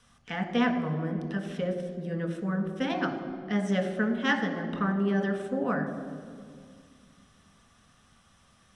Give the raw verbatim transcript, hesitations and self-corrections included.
At that moment, a fifth uniform fell, as if from heaven upon the other four.